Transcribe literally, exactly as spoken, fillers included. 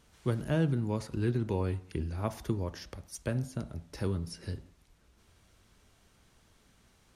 When Alvin was a little boy, he loved to watch Bud Spencer and Terence Hill.